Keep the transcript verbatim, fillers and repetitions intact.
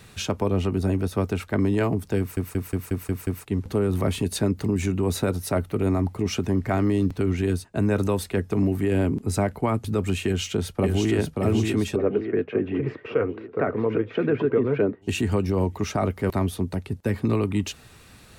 Szapora, żeby zainwestować też w kamieniołom, w tej w, w, w, w, w, w kim. To jest właśnie centrum, źródło serca, które nam kruszy ten kamień. To już jest enerdowski, jak to mówię, zakład. Dobrze się jeszcze sprawuje, jeszcze sprawuje ale musimy się zabezpieczyć. I sprzęt. Tak, tak ma być przede wszystkim sprzęt. Jeśli chodzi o kruszarkę, tam są takie technologiczne